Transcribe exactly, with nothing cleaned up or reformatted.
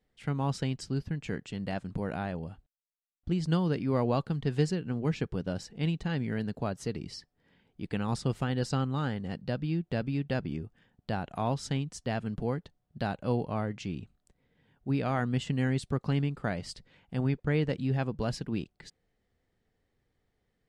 from All Saints Lutheran Church in Davenport, Iowa. Please know that you are welcome to visit and worship with us anytime you're in the Quad Cities. You can also find us online at w w w dot all saints davenport dot org. We are missionaries proclaiming Christ, and we pray that you have a blessed week.